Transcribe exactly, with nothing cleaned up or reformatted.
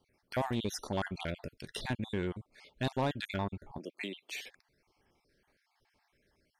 Darius climbed out of the canoe and lay down on the beach.